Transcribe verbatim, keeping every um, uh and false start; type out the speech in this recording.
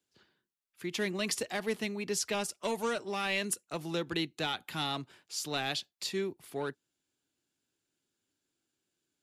featuring links to everything we discuss over at lionsofliberty.com slash two fourteen.